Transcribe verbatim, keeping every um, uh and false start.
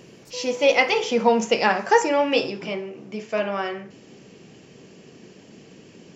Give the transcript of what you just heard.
she say I think she homesick ah cause you know maid you can different one